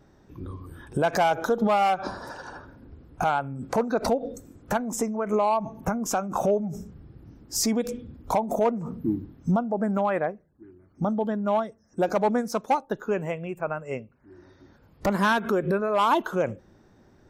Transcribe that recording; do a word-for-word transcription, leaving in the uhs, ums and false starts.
แล้วก็คิดว่าอ่านผลกระทบทั้งสิ่งแวดล้อมทั้งสังคมชีวิตของคนมันบ่แม่นน้อยไดมันบ่แม่นน้อยแล้วก็บ่แม่นเฉพาะแต่เขื่อนแห่งนี้เท่านั้นเองปัญหาเกิดในหลายเขื่อน